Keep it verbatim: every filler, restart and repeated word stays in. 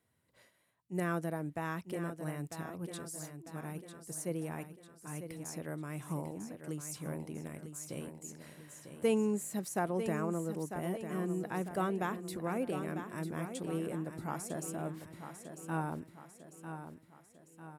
now that I'm back now in Atlanta, back, which is Atlanta, what I, the city I, I consider my home, at least here in the United States, things have settled down a little bit, and I've gone back to writing. I'm, I'm actually in the process of um, um,